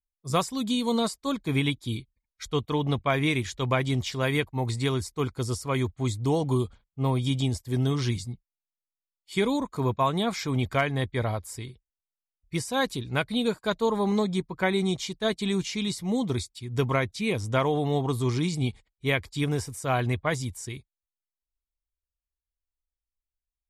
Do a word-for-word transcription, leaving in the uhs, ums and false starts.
Заслуги его настолько велики, что трудно поверить, чтобы один человек мог сделать столько за свою пусть долгую, но единственную жизнь. Хирург, выполнявший уникальные операции. Писатель, на книгах которого многие поколения читателей учились мудрости, доброте, здоровому образу жизни и активной социальной позиции.